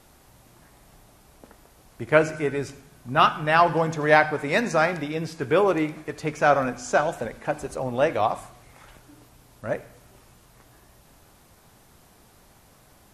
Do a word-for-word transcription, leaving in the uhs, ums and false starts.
Because it is not now going to react with the enzyme, the instability it takes out on itself and it cuts its own leg off, right?